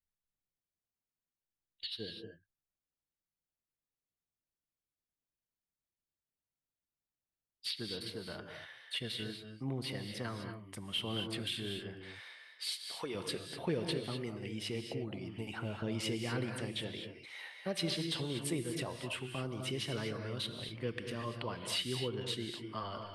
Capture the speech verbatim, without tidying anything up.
是，是的，是的，确实，目前这样怎么说呢？就是会有这会有这方面的一些顾虑和和一些压力在这里。那其实从你自己的角度出发，你接下来有没有什么一个比较短期或者是呃